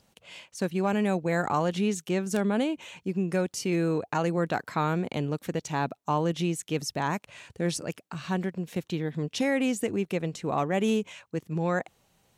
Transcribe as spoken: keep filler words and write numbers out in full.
So if you want to know where Ologies gives our money, you can go to ali ward dot com and look for the tab Ologies Gives Back. There's like one hundred fifty different charities that we've given to already, with more